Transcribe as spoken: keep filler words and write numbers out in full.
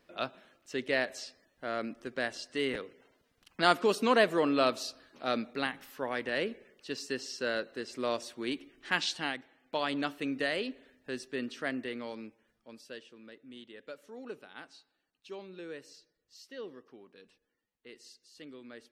to get um, the best deal. Now, of course, not everyone loves um, Black Friday. Just this uh, this last week, hashtag Buy Nothing Day has been trending on, on social media. But for all of that, John Lewis still recorded its single most